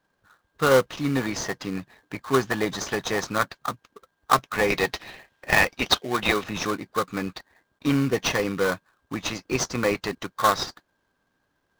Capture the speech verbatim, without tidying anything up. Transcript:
per plenary sitting because the legislature has not up, upgraded uh, its audio-visual equipment in the chamber, which is estimated to cost